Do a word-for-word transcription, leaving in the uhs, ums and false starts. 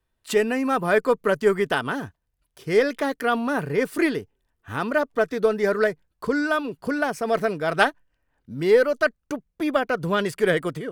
चेन्नईमा भएको प्रतियोगितामा खेलका क्रममा रेफ्रीले हाम्रा प्रतिद्वन्द्वीहरूलाई खुल्लमखुल्ला समर्थन गर्दा मेरो त टुप्पीबाट धुवाँ निस्किरहेको थियो।